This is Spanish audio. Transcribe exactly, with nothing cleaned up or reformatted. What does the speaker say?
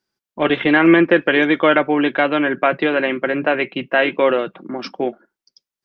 Originalmente el periódico era publicado en el patio de la imprenta de Kitai-Gorod, Moscú.